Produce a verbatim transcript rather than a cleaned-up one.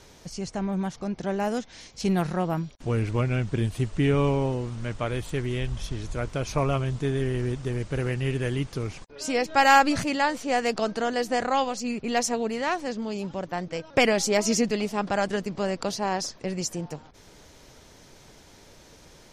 Si estamos más controlados, si nos roban. Pues bueno, en principio me parece bien si se trata solamente de, de prevenir delitos. Si es para vigilancia de controles de robos y, y la seguridad es muy importante, pero si así se utilizan para otro tipo de cosas es distinto.